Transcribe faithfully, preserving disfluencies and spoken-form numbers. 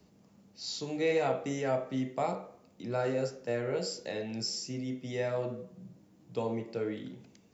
Sungei Api Api Park Elias Terrace and C D P L Dormitory